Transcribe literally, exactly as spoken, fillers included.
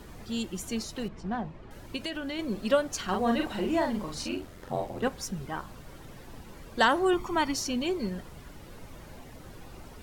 있을 수도 있지만 이때로는 이런 자원을 관리하는 것이 더 어렵습니다. 라훌 쿠마르 씨는